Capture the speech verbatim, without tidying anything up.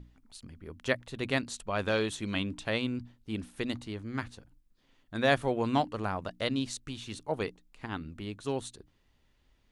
This may be objected against by those who maintain the infinity of matter, and therefore will not allow that any species of it can be exhausted.